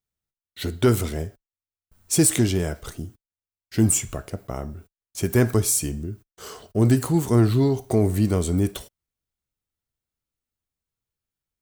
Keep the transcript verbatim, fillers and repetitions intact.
Je devrais. C'est ce que j'ai appris. Je ne suis pas capable. C'est impossible. On découvre un jour qu'on vit dans un étroit